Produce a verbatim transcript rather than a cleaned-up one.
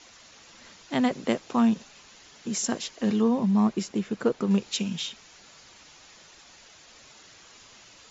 And at that point, with such a low amount, it's difficult to make change.